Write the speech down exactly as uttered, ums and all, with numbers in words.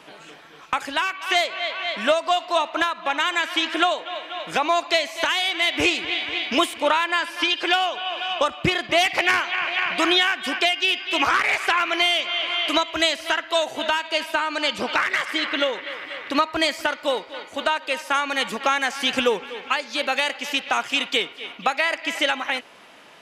अखलाक से लोगों को अपना बनाना सीख लो, गमों के साए में भी मुस्कुराना सीख लो, और फिर देखना दुनिया झुकेगी तुम्हारे सामने। तुम अपने सर को खुदा के सामने झुकाना सीख लो, तुम अपने सर को खुदा के सामने झुकाना सीख लो। आइए बगैर किसी ताखीर के, बगैर किसी लम्हे